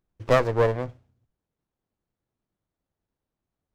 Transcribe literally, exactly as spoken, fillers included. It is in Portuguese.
Em paz agora, né?